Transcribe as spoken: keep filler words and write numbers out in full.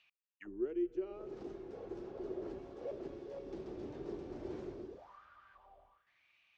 You ready, John?